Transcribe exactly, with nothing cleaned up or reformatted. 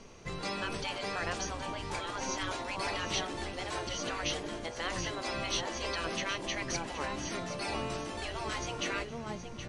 Updated for absolutely flawless sound reproduction, minimum distortion, and maximum efficiency. Track Trix Sports. Utilizing track.